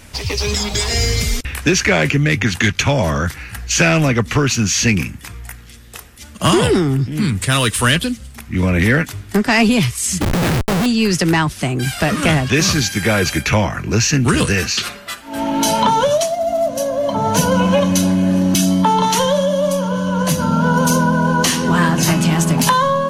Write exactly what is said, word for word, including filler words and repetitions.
This guy can make his guitar sound like a person singing. Oh, hmm. hmm, kind of like Frampton? You want to hear it? Okay, yes. He used a mouth thing, but go ahead. This is the guy's guitar. Listen really? to this. Wow, that's fantastic.